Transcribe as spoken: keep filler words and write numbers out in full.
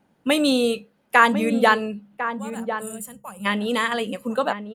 ไม่มีการยืนยันการยืนยันฉันปล่อยงานนี้นะอะไรอย่างเงี้ยคุณก็แบบ